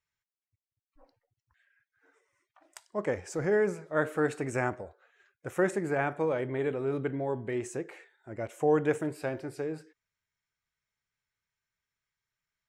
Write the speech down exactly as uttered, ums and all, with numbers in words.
Okay, so here's our first example. The first example, I made it a little bit more basic. I got four different sentences.